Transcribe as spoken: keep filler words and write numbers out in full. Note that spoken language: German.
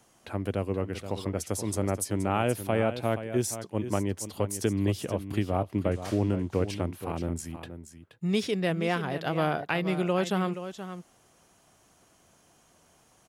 haben wir darüber gesprochen, dass das unser Nationalfeiertag ist und man jetzt trotzdem nicht auf privaten Balkonen Deutschlandfahnen sieht. Nicht in der Mehrheit, aber einige Leute haben